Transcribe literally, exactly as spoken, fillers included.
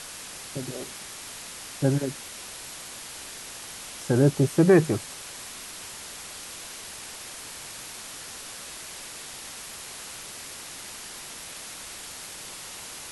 Sarebbe, sarebbe, sarebbe sebetiyor.